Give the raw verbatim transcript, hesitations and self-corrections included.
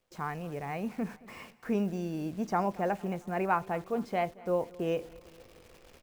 anni direi, quindi diciamo che alla fine sono arrivata al concetto che